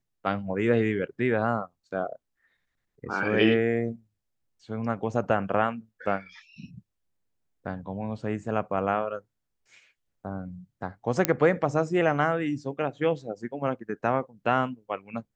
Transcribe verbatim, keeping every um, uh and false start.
tan jodidas y divertidas. Ah, o sea, eso Ahí, es, eso es una cosa tan random, tan, tan, ¿cómo no se dice la palabra? Tan, tan cosas que pueden pasar así de la nada y son graciosas, así como las que te estaba contando, o algunas